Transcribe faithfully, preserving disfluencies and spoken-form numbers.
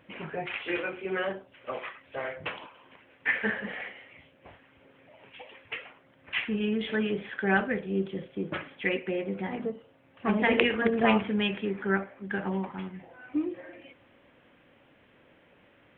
Okay. Do you have a few minutes? Oh, sorry. Do you usually use scrub, or do you just use straight Betadine? Just I thought it was going off. to make you grow, go, um... Hmm?